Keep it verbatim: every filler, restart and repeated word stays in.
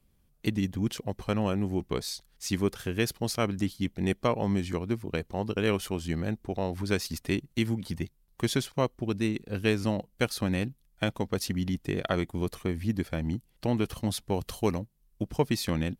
et des doutes en prenant un nouveau poste. Si votre responsable d'équipe n'est pas en mesure de vous répondre, les ressources humaines pourront vous assister et vous guider. Que ce soit pour des raisons personnelles, incompatibilité avec votre vie de famille, temps de transport trop long ou professionnel,